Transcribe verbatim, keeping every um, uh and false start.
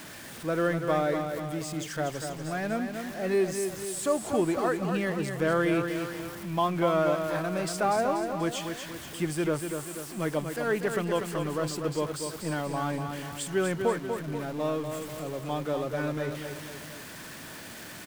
Lettering by V C's Travis Lanham, and it is so cool. The art in here is very manga anime style, which gives it a like a very different look from the rest of the books in our line, which is really important. I mean, I love I love manga, I love anime.